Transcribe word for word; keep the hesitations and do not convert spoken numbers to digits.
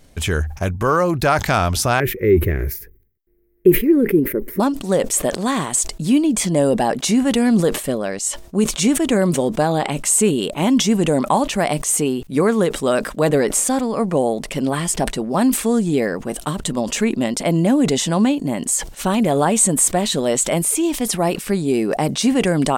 at burrow.com slash ACAST. If you're looking for plump lips that last, you need to know about Juvederm lip fillers. With Juvederm Volbella X C and Juvederm Ultra X C, your lip look, whether it's subtle or bold, can last up to one full year with optimal treatment and no additional maintenance. Find a licensed specialist and see if it's right for you at Juvederm.com